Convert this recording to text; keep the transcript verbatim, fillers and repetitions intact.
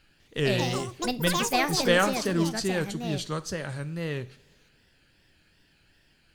Øh, øh, men, men desværre, desværre ser det ud til, at Tobias Slotsager, han... Øh,